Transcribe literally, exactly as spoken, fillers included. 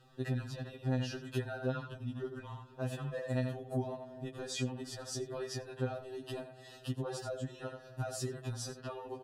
Les Canadiens des pêches du Canada, Tony Leblanc, affirmaient être au courant des pressions exercées par les sénateurs américains qui pourraient se traduire passé le quinze septembre.